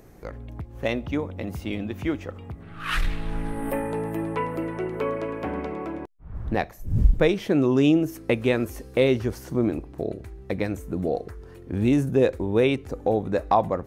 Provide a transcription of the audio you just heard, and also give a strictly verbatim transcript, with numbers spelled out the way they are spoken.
Thank you and see you in the future. Next, patient leans against edge of swimming pool, against the wall, with the weight of the upper